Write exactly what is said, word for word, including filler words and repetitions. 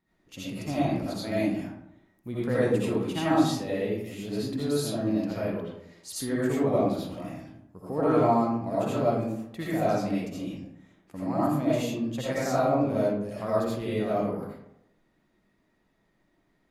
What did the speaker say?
Chickatang, Pennsylvania. We pray that you will be challenged today as you listen to a sermon entitled Spiritual Wellness Plan, recorded on March eleventh, two thousand eighteen. For more information, check us out on the web at harvest p a dot org.